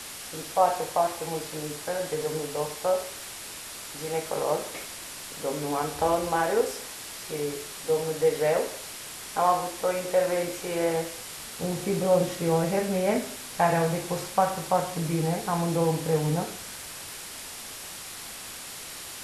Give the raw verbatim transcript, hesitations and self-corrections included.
Sunt foarte, foarte mulțumită de domnul doctor, ginecolog, domnul Anton Marius și domnul Dejeu. Am avut o intervenție, un fibroz și o hernie, care au decurs foarte, foarte bine, amândouă împreună.